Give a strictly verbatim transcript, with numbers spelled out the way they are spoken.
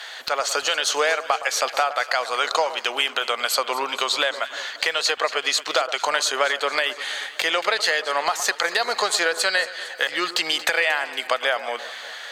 Tutta la stagione su erba è saltata a causa del Covid. Wimbledon è stato l'unico slam che non si è proprio disputato e con esso i vari tornei che lo precedono, ma se prendiamo in considerazione gli ultimi tre anni, parliamo